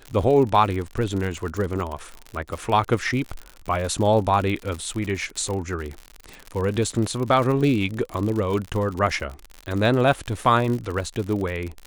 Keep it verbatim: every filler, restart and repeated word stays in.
The whole body of prisoners were driven off, like a flock of sheep, by a small body of Swedish soldiery, for a distance of about a league on the road toward Russia, and then left to find the rest of the way